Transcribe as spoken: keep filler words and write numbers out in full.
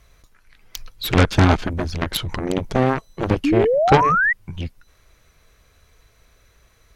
Cela tient à la faiblesse de l'action communautaire, vécue comme du